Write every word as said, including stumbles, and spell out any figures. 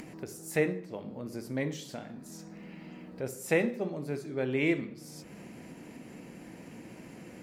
das Zentrum unseres Menschseins, das Zentrum unseres Überlebens.